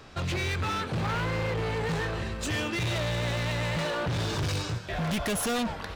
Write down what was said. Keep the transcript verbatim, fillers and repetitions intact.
Indicação